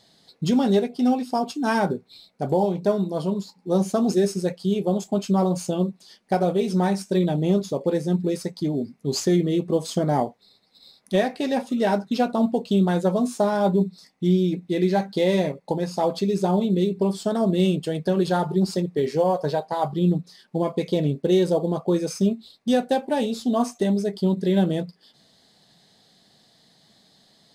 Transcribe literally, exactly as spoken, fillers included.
de maneira que não lhe falte nada, tá bom? Então, nós vamos, lançamos esses aqui, vamos continuar lançando cada vez mais treinamentos, ó, por exemplo, esse aqui, o, o seu e-mail profissional. É aquele afiliado que já está um pouquinho mais avançado e ele já quer começar a utilizar um e-mail profissionalmente, ou então ele já abriu um C N P J, já está abrindo uma pequena empresa, alguma coisa assim, e até para isso nós temos aqui um treinamento